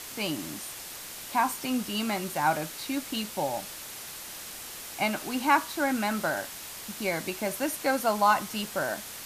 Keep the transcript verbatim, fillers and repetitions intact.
things, casting demons out of two people. And we have to remember here, because this goes a lot deeper,